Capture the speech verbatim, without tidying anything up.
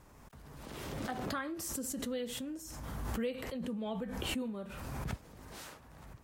At times the situations break into morbid humor.